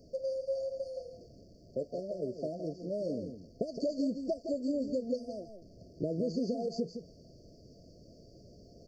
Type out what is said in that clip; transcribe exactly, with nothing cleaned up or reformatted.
But oh, Father's name. That's because you fucking used it now. Now this is how it's